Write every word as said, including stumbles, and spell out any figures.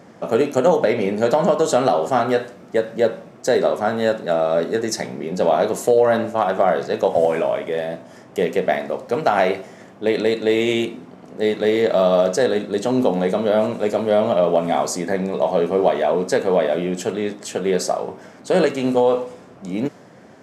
佢佢都好俾面，佢當初都想留翻一一一即係留翻一誒一啲情面，就話一個 foreign virus 一個外來嘅嘅嘅病毒。咁但係你你你你你誒即係你你中共你咁樣你咁樣誒混淆視聽落去，佢唯有即係佢唯有要出呢出呢一手，所以你見過演。